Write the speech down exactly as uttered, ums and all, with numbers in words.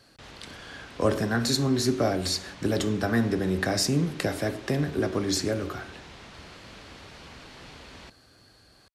Ordenances municipals de l'Ajuntament de Benicàssim que afecten la policia local.